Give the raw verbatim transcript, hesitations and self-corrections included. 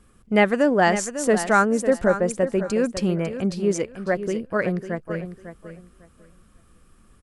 Nevertheless, Nevertheless so strong is so their strong purpose is that they do obtain it and use it correctly or incorrectly.